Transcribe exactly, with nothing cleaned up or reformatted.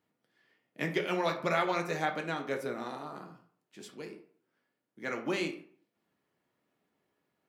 And, and we're like, but I want it to happen now. And God said, ah, just wait. We got to wait